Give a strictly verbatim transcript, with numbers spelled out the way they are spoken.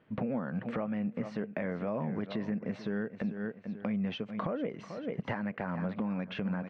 born from an Isser Erva, which is an Isser, an, an Oynish of Kores. The Tanakam was going like Shimon